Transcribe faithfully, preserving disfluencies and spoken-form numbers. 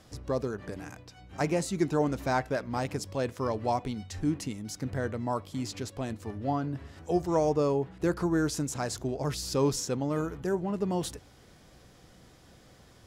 his brother had been at. I guess you can throw in the fact that Mike has played for a whopping two teams compared to Marquise just playing for one. Overall though, their careers since high school are so similar, they're one of the most